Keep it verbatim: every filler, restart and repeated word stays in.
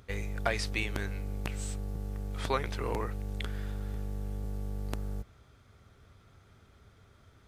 a ice beam and f flamethrower.